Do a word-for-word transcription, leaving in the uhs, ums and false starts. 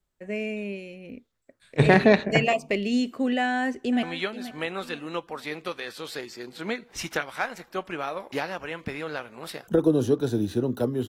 de, eh, de las películas. Y me, millones, y me... menos del uno por ciento de esos seiscientos mil. Si trabajara en el sector privado, ya le habrían pedido la renuncia. Reconoció que se le hicieron cambios